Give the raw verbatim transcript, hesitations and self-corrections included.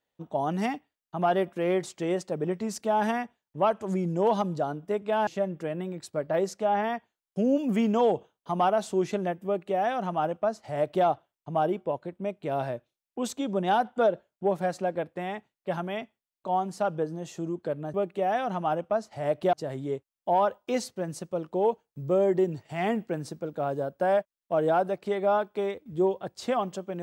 कौन हैं, हमारे ट्रेड्स, ट्रेस्ट, एबिलिटीज़ क्या हैं, व्हाट वी नो, हम जानते क्या है, ट्रेनिंग, एक्सपर्टाइज क्या है, whom वी नो, हमारा सोशल नेटवर्क क्या है और हमारे पास है क्या, हमारी पॉकेट में क्या है। उसकी बुनियाद पर वो फैसला करते हैं कि हमें कौन सा बिजनेस शुरू करना क्या है और हमारे पास है क्या चाहिए। और इस प्रिंसिपल को बर्ड इन हैंड प्रिंसिपल कहा जाता है। और याद रखिएगा कि जो अच्छे एंटरप्रेन्योर